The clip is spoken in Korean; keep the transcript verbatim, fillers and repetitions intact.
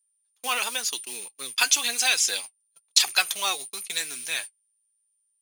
통화를 하면서도 판촉 행사였어요. 잠깐 통화하고 끊긴 했는데